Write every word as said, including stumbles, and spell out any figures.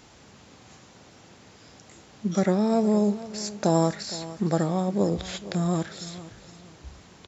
бравл старс бравл старс